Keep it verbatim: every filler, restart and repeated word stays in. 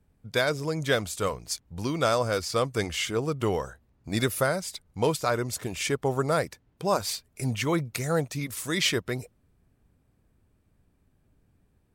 Dazzling gemstones. Blue Nile has something she'll adore. Need it fast? Most items can ship overnight. Plus, enjoy guaranteed free shipping